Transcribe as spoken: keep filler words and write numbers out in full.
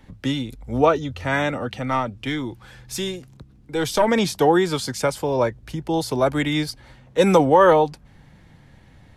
be, what you can or cannot do. See, there's so many stories of successful like people, celebrities in the world,